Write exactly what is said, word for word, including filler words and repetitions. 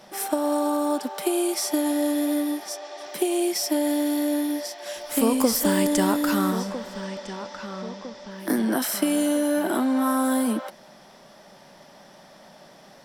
Fall to pieces, pieces, Vocalfy dot com. And I fear I might